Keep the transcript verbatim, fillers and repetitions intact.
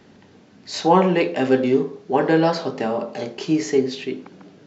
Swan Lake Avenue Wanderlust Hotel and Kee Seng Street